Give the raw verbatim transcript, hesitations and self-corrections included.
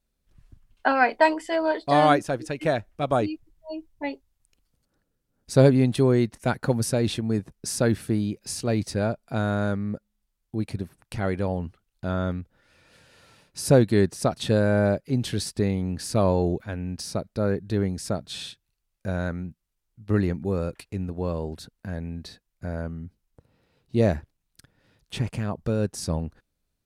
All right. Thanks so much, Dan. All right, Sophie. Take care. Bye-bye. Bye. So I hope you enjoyed that conversation with Sophie Slater. Um, we could have carried on. Um, so good. Such a interesting soul and such, doing such um, brilliant work in the world. And um, yeah, check out Birdsong.